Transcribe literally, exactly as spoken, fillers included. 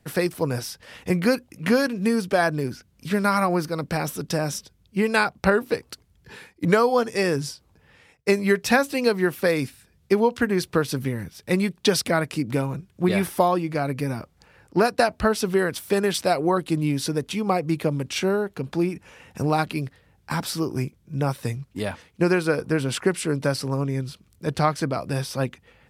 faithfulness. And good good news, bad news, you're not always going to pass the test. You're not perfect. No one is. In your testing of your faith, it will produce perseverance. And you just got to keep going. When yeah. you fall, you got to get up. Let that perseverance finish that work in you so that you might become mature, complete, and lacking absolutely nothing. Yeah. You know, there's a there's a scripture in Thessalonians that talks about this. Like,